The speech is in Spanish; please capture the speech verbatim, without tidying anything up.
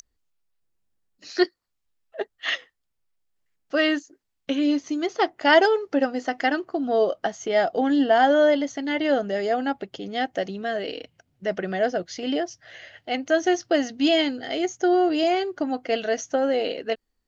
Pues, eh, sí me sacaron, pero me sacaron como hacia un lado del escenario donde había una pequeña tarima de de primeros auxilios. Entonces, pues bien, ahí estuvo bien, como que el resto de de